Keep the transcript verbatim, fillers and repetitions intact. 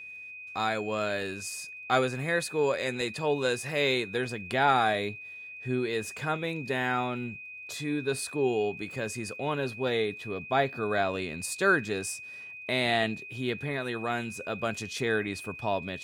I was I was in hair school, and they told us, hey, there's a guy who is coming down to the school because he's on his way to a biker rally in Sturgis, and he apparently runs a bunch of charities for Paul Mitchell.